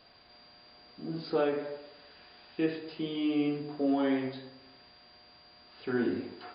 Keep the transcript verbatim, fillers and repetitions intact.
Looks like fifteen point three.